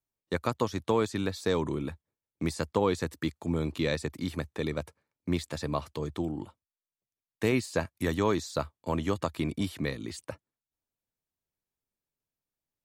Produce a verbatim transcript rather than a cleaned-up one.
ja katosi toisille seuduille, missä toiset pikkumönkiäiset ihmettelivät, mistä se mahtoi tulla. Teissä ja joissa on jotakin ihmeellistä.